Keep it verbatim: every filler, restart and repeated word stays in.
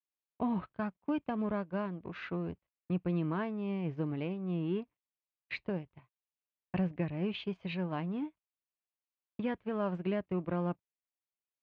Ох, какой там ураган бушует! Непонимание, изумление и... Что это? Разгорающееся желание? Я отвела взгляд и убрала